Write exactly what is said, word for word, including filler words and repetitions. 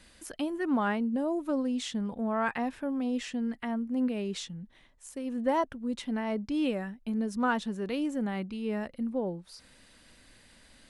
In the mind, no volition or affirmation and negation, save that which an idea, inasmuch as it is an idea, involves.